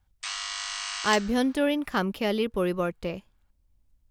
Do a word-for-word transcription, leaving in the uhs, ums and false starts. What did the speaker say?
আভ্যন্তৰীণ খামখেয়ালিৰ পৰিৱৰ্তে